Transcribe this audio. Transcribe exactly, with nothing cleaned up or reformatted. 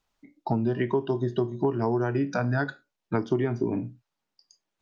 Konderriko tokiz tokiko laborari taldeak galtzorian zeuden.